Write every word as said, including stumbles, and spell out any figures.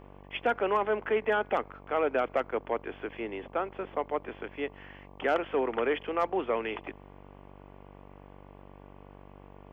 Și dacă nu, avem căi de atac. Calea de atac poate să fie în instanță sau poate să fie chiar să urmărești un abuz a unei instituții.